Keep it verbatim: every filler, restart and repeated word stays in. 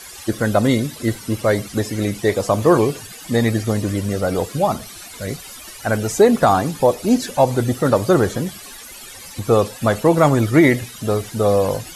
different dummy, if, if I basically take a sum total, then it is going to give me a value of one, right? And at the same time, for each of the different observations, the my program will read the, the